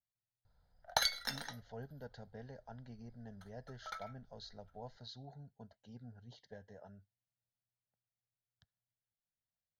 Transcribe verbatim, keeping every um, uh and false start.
Die in folgender Tabelle angegebenen Werte stammen aus Laborversuchen und geben Richtwerte an.